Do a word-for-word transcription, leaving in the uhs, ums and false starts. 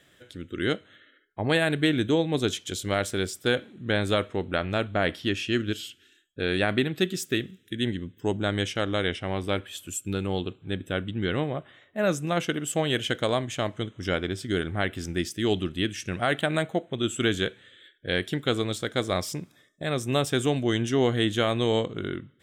gibi duruyor. Ama yani belli de olmaz açıkçası. Mercedes'te benzer problemler belki yaşayabilir. Ee, yani benim tek isteğim, dediğim gibi problem yaşarlar yaşamazlar, pist üstünde ne olur ne biter bilmiyorum ama en azından şöyle bir son yarışa kalan bir şampiyonluk mücadelesi görelim. Herkesin de isteği odur diye düşünüyorum. Erkenden kopmadığı sürece e, kim kazanırsa kazansın en azından sezon boyunca o heyecanı, o e,